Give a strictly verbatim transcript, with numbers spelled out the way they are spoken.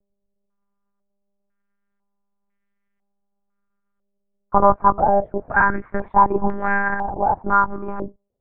خلاص هبقى اشوف اعمل سيرش عليهم واسمعهم يعني.